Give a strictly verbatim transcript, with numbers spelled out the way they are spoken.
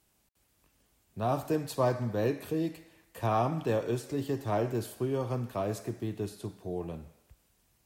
Nach dem Zweiten Weltkrieg kam der östliche Teil des früheren Kreisgebietes zu Polen.